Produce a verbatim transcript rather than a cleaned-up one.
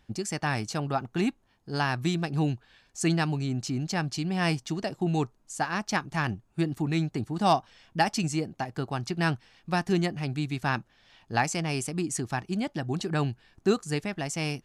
Chiếc xe tải trong đoạn clip là Vi Mạnh Hùng, sinh năm một nghìn chín trăm chín mươi hai, trú tại khu một, xã Trạm Thản, huyện Phú Ninh, tỉnh Phú Thọ, đã trình diện tại cơ quan chức năng và thừa nhận hành vi vi phạm. Lái xe này sẽ bị xử phạt ít nhất là bốn triệu đồng, tước giấy phép lái xe